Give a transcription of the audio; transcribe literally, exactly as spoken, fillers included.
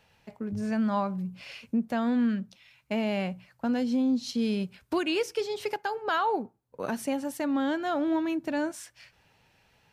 século dezenove. Então, é, quando a gente... Por isso que a gente fica tão mal. Assim, essa semana, um homem trans